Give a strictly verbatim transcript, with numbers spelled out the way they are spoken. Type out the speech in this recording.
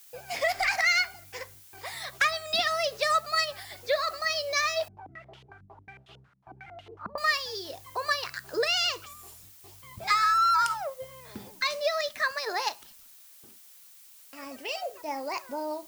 I'm nearly dropped my dropped my knife. Oh my oh my legs. No! I nearly cut my leg. And drink the Red Bull.